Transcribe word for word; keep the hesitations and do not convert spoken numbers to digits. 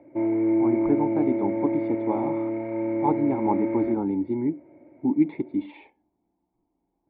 On lui présenta les dons propitiatoires, ordinairement déposés dans les mzimu ou huttes fétiches.